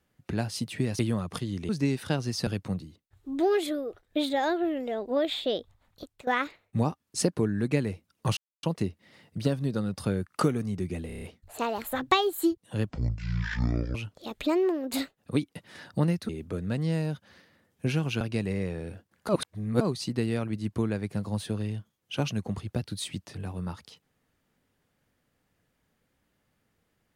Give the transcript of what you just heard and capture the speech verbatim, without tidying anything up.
plat situé à ayant appris les des frères et sœurs répondit. Bonjour, Georges Le Rocher. Et toi? Moi, c'est Paul Le Galet. Enchanté. Bienvenue dans notre colonie de galets. Ça a l'air sympa ici, répondit Georges. Il y a plein de monde. Oui, on est tous les bonnes manières. Georges Galet. Euh... Oh, moi aussi d'ailleurs, lui dit Paul avec un grand sourire. Georges ne comprit pas tout de suite la remarque.